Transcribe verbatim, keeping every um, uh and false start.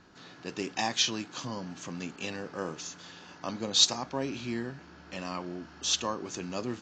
that they actually come from the inner earth. I'm going to stop right here, and I will start with another